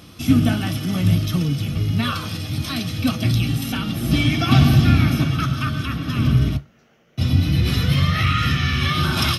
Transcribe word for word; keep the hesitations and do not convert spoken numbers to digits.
You done as when I told you. Now, I gotta kill some sea monsters!